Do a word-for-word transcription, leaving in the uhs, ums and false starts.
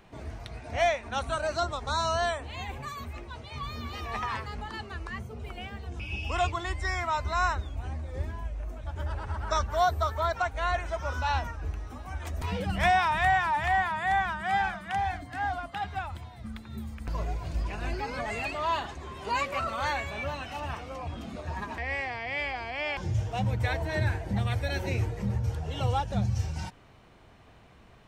¡Eh! ¡No sorres al mamado, eh! ¡Eh! ¡No dejes conmigo, eh! Mandando a la mamá, es un video a la mamá. ¡Puro culichi, Matlán! Tocó, tocó esta cara y soportar. ¡Ea, ea, ea, ea, ea, ea, ea, papacho! Ya no hay carnavaleando, va. No hay carnaval, saluda a la cámara. ¡Ea, ea, ea! La muchacha era, nomás era así. Y los vatos.